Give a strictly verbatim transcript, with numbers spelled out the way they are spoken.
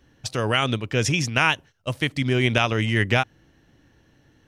around him because he's not a fifty million dollars a year guy.